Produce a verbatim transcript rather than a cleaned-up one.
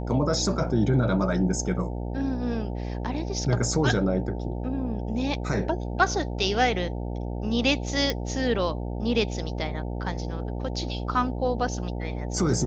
友達とかといるならまだいいんですけど、うんうん。あれですなんか、かそうじゃないときに。うん、ね。はい。バ、バスっていわゆる二列通路、二列みたいな感じの、こっちに観光バスみたいなやつそうです